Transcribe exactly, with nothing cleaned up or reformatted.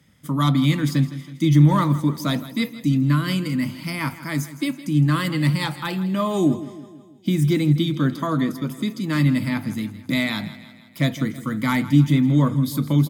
For Robbie Anderson, D J Moore on the flip side, fifty-nine and a half. Guys, fifty-nine and a half. I know he's getting deeper targets, but fifty-nine and a half is a bad catch rate for a guy, D J Moore, who's supposed